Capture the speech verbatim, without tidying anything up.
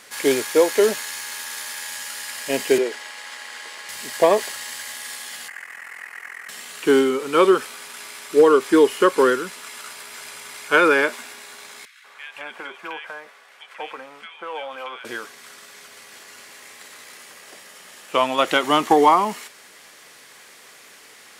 to the filter and to the pump to another water fuel separator, out of that, and to the fuel tank opening fill on the other side here. So I'm going to let that run for a while.